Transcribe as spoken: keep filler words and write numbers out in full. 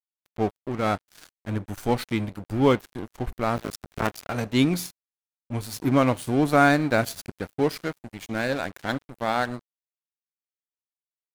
oder eine bevorstehende Geburt, Fruchtblase ist geplatzt. Allerdings muss es immer noch so sein, dass es gibt ja Vorschriften, wie schnell ein Krankenwagen